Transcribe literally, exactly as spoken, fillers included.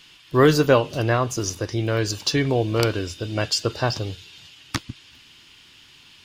Roosevelt announces that he knows of two more murders that match the pattern.